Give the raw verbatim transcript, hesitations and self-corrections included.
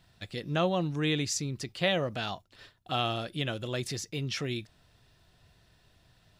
Like it, no one really seemed to care about, uh, you know, the latest intrigue.